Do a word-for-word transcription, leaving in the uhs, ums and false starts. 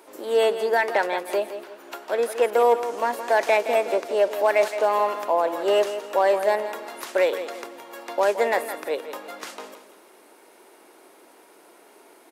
ये जिगांटामैक्स है और इसके दो मस्त अटैक है जो कि है फॉरेस्ट स्टॉर्म और ये पॉइजन स्प्रे, पॉइजनस स्प्रे।